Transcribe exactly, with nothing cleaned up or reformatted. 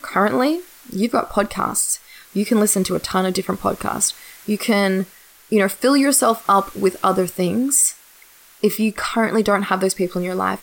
currently, you've got podcasts. You can listen to a ton of different podcasts. You can, you know, fill yourself up with other things. If you currently don't have those people in your life,